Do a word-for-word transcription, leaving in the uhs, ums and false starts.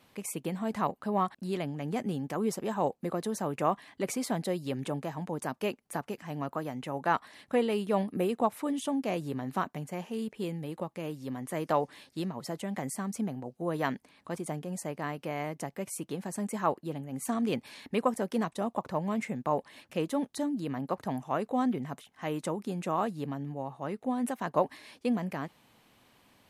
嘅事件開頭，佢話二零零一年九月十一號，美國遭受咗歷史上最嚴重嘅恐怖襲擊，襲擊係外國人做噶，佢利用美國寬鬆嘅移民法，並且欺騙美國嘅移民制度，以謀殺將近三千名無辜嘅人。嗰次震驚世界嘅襲擊事件發生之後，二零零三年，美國就建立咗國土安全部，其中將移民局同海關聯合係組建咗移民和海關執法局，英文簡